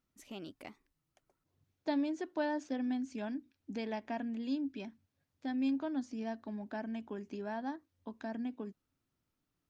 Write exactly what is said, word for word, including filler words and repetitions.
transgénica. También se puede hacer mención de la carne limpia, también conocida como carne cultivada o carne cultivada.